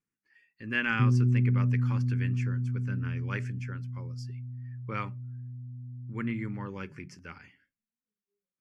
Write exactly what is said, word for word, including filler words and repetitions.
And then I also think about the cost of insurance within a life insurance policy. Well, when are you more likely to die?